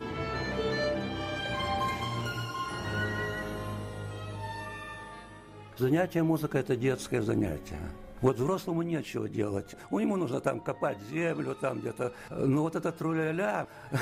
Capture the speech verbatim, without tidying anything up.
Занятие музыкой – это детское занятие. Вот взрослому нечего делать. У него нужно там копать землю, там где-то. Но вот это тру-ля-ля,